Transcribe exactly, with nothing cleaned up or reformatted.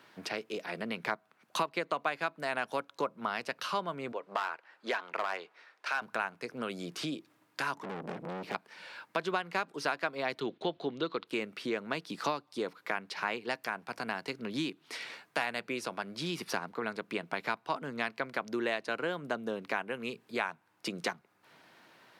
ใช้ เอ ไอ นั่นเองครับขอบเขตต่อไปครับในอนาคตกฎหมายจะเข้ามามีบทบาทอย่างไรท่ามกลางเทคโนโลยีที่ก้าวกระโดดแบบนี้ครับปัจจุบันครับอุตสาหกรรม เอ ไอ ถูกควบคุมด้วยกฎเกณฑ์เพียงไม่กี่ข้อเกี่ยวกับการใช้และการพัฒนาเทคโนโลยีแต่ในปีสองพันยี่สิบสามกำลังจะเปลี่ยนไปครับเพราะหน่วยงานกำกับดูแลจะเริ่มดำเนินการเรื่องนี้อย่างจริงจัง